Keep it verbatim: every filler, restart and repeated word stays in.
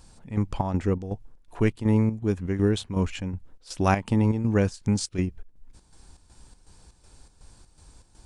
imponderable, quickening with vigorous motion, slackening in rest and sleep.